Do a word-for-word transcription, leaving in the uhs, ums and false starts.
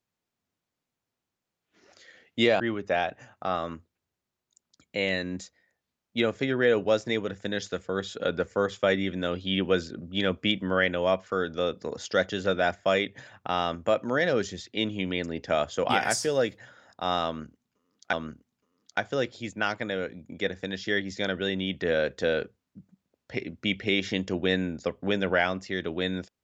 Yeah, I agree with that. Um, and you know, Figueiredo wasn't able to finish the first uh, the first fight, even though he was, you know, beating Moreno up for the, the stretches of that fight. Um, but Moreno is just inhumanely tough. So I, I feel Yes. like, um, um, I feel like he's not going to get a finish here. He's going to really need to to pa be patient to win the win the rounds here to win